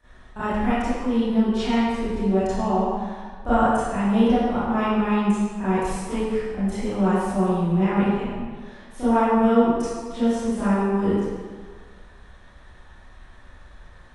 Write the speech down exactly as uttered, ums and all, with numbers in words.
I had practically no chance with you at all, but I made up my mind I'd stick until I saw you marry him. So I wrote just as I would.